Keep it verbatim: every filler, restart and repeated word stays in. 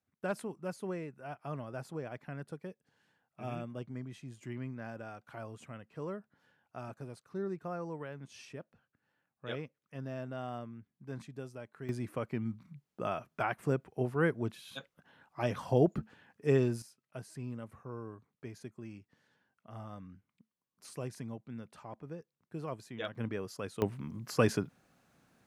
that's that's the way I don't know. That's the way I kind of took it. Mm-hmm. Um, like maybe she's dreaming that uh, Kylo's trying to kill her, because uh, that's clearly Kylo Ren's ship, right? Yep. And then um, then she does that crazy fucking uh, backflip over it, which yep. I hope is a scene of her basically um, slicing open the top of it, because obviously you're yep. not going to be able to slice over slice it